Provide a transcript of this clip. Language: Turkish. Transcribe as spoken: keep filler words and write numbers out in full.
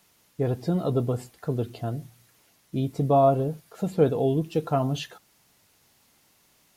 Yaratığın adı basit kalırken, itibarı kısa sürede oldukça karmaşık hale geldi.